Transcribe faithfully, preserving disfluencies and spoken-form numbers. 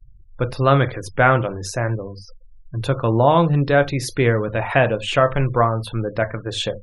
But Telemachus bound on his sandals, and took a long and doughty spear with a head of sharpened bronze from the deck of the ship.